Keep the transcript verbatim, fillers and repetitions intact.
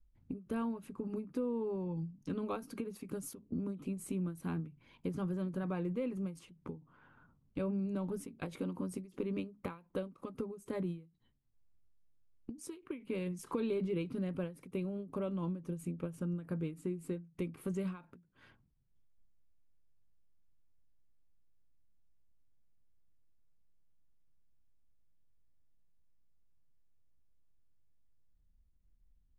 Então, eu fico muito. Eu não gosto que eles ficam su- muito em cima, sabe? Eles estão fazendo o trabalho deles, mas, tipo, eu não consigo. Acho que eu não consigo experimentar tanto quanto eu gostaria. Não sei por quê. Escolher direito, né? Parece que tem um cronômetro, assim, passando na cabeça e você tem que fazer rápido.